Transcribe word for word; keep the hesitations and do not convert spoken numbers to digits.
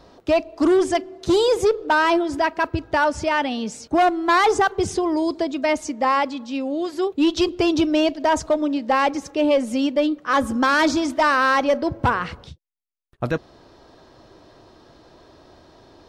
que cruza quinze bairros da capital cearense, com a mais absoluta diversidade de uso e de entendimento das comunidades que residem às margens da área do parque. Até